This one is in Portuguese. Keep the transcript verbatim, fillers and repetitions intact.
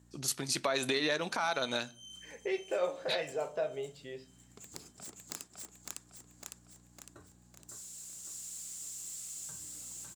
dos principais dele era um cara, né? Então, é exatamente isso.